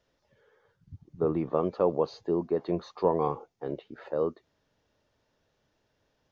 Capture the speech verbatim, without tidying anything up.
The Levanter was still getting stronger, and he felt